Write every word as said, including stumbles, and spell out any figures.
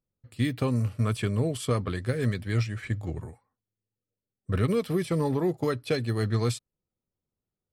Китон натянулся, облегая медвежью фигуру. Брюнет вытянул руку, оттягивая белоснежку.